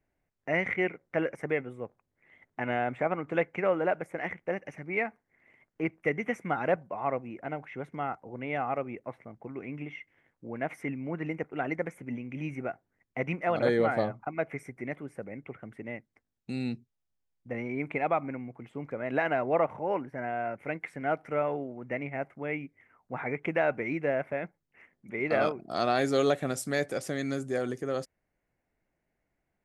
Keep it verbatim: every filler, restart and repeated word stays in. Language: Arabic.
اخر ثلاث اسابيع بالظبط. انا مش عارف انا قلت لك كده ولا لا، بس انا اخر ثلاث اسابيع ابتديت اسمع راب عربي. انا ما كنتش بسمع اغنيه عربي اصلا، كله انجليش، ونفس المود اللي انت بتقول عليه ده بس بالانجليزي بقى. قديم قوي، انا ايوه بسمع فاهم. محمد في الستينات والسبعينات والخمسينات. امم. ده يمكن ابعد من ام كلثوم كمان. لا انا ورا خالص، انا فرانك سيناترا وداني هاثواي وحاجات كده بعيده، فاهم؟ بعيده آه قوي. انا عايز اقول لك انا سمعت اسامي الناس دي قبل كده بس